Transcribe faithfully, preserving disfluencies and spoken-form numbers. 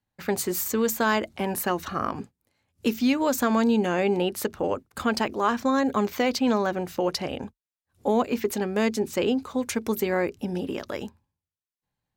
references suicide and self-harm. If you or someone you know needs support, contact Lifeline on thirteen eleven fourteen. Or if it's an emergency, call triple zero immediately.